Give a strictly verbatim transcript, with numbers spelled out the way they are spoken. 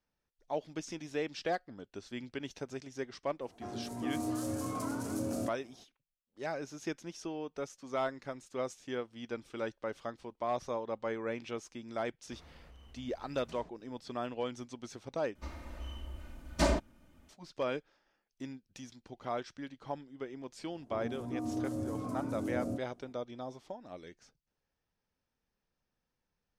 auch ein bisschen dieselben Stärken mit. Deswegen bin ich tatsächlich sehr gespannt auf dieses Spiel, weil ich, ja, es ist jetzt nicht so, dass du sagen kannst, du hast hier, wie dann vielleicht bei Frankfurt Barca oder bei Rangers gegen Leipzig, die Underdog und emotionalen Rollen sind so ein bisschen verteilt. Fußball in diesem Pokalspiel, die kommen über Emotionen beide und jetzt treffen sie aufeinander. Wer, wer hat denn da die Nase vorn, Alex?